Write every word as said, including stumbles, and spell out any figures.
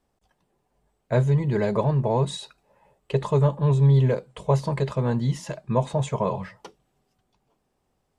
Avenue de la Grande Brosse, quatre-vingt-onze mille trois cent quatre-vingt-dix Morsang-sur-Orge